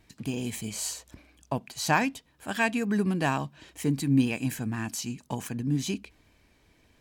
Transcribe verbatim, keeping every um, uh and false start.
Davis. Op de site van Radio Bloemendaal vindt u meer informatie over de muziek.